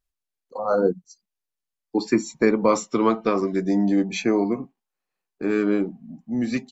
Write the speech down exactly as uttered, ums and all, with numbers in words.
Aa, evet. O sesleri bastırmak lazım dediğin gibi bir şey olur. Ee, müzik